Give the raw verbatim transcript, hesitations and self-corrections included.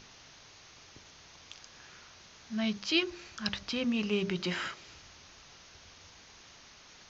найти артемий лебедев